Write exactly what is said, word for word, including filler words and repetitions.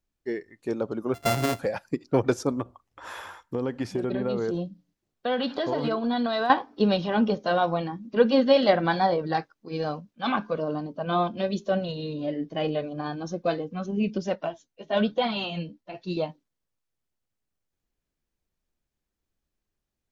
que, que la película estaba muy fea y por eso no, no la Yo quisieron creo ir a que ver. sí. Pero ahorita salió Oye, una nueva y me dijeron que estaba buena. Creo que es de la hermana de Black Widow. No me acuerdo, la neta. No, no he visto ni el tráiler ni nada. No sé cuál es. No sé si tú sepas. Está ahorita en taquilla.